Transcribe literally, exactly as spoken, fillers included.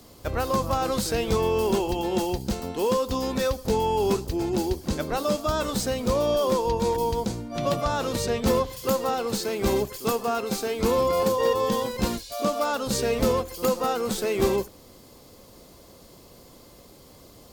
É pra louvar o Senhor, todo o meu corpo. É pra louvar o Senhor, louvar o Senhor, louvar o Senhor, louvar o Senhor, louvar o Senhor, louvar o Senhor.